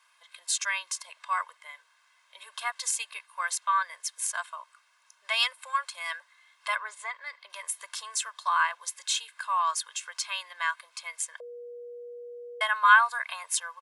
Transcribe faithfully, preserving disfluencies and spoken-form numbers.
but constrained to take part with them, and who kept a secret correspondence with Suffolk. They informed him that resentment against the king's reply was the chief cause which retained the malcontents, and that a milder answer